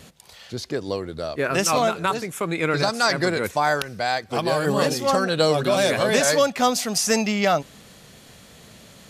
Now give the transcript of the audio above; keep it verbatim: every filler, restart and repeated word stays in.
Just get loaded up. Yeah, this no, one, nothing this, from the internet. I'm not good, good at firing back, but I'm already ready. Turn it over. Oh, go ahead. Okay. This one comes from Cindy Young.